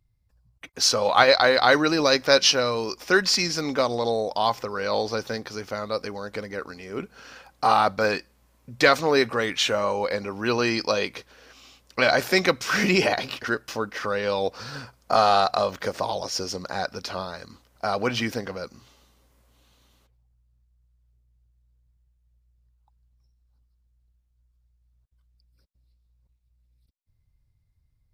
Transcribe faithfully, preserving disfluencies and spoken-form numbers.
So I, I, I really like that show. Third season got a little off the rails, I think, because they found out they weren't going to get renewed. Uh, but definitely a great show and a really, like, I think a pretty accurate portrayal uh, of Catholicism at the time. Uh, what did you think of it?